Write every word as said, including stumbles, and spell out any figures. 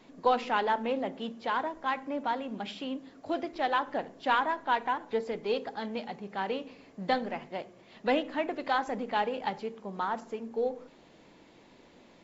गौशाला में लगी चारा काटने वाली मशीन खुद चलाकर चारा काटा, जिसे देख अन्य अधिकारी दंग रह गए। वहीं खंड विकास अधिकारी अजीत कुमार सिंह को